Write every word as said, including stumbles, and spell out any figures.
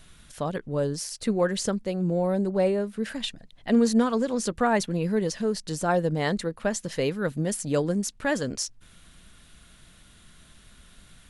thought it was to order something more in the way of refreshment, and was not a little surprised when he heard his host desire the man to request the favor of Miss Yoland's presence.